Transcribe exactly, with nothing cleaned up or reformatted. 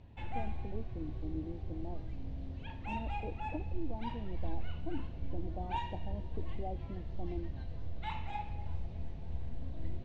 found solutions when you need them most. And it, it got me wondering about punks and about the whole situation of someone